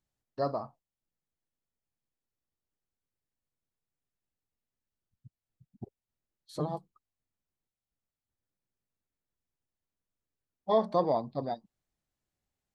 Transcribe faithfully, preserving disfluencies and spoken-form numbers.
جدع. الصراحة. اه طبعا طبعا.